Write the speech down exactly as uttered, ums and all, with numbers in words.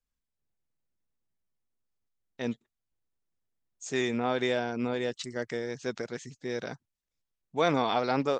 En- sí, no habría, no habría chica que se te resistiera. Bueno, hablando,